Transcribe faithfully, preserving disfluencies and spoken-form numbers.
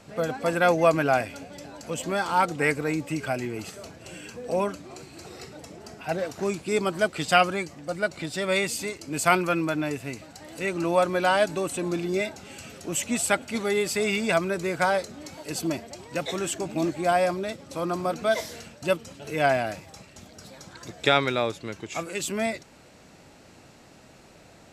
पजरा हुआ मिला है, उसमें आग देख रही थी खाली वही, और अरे कोई के मतलब खिंचावरे मतलब खिंचे भये से निशान बन बन रहे थे। एक लोअर मिला है, दो सिम मिली हैं, उसकी शक की वजह से ही हमने देखा है इसमें। जब पुलिस को फ़ोन किया है हमने सौ नंबर पर, जब ये आया है। तो क्या मिला उसमें कुछ? अब इसमें